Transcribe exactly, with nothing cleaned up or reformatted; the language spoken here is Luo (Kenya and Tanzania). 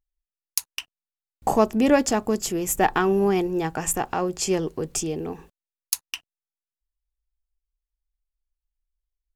Koth biro chako chwe saa ang'wen nyaka saa auchiel otieno.